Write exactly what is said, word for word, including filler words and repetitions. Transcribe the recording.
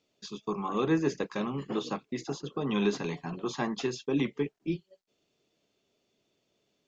De sus formadores destacaron los artistas españoles Alejandro Sánchez Felipe y.